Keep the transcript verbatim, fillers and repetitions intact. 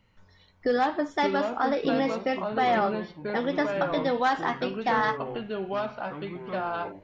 Goulart resembles other English great Creole languages spoken in West Africa.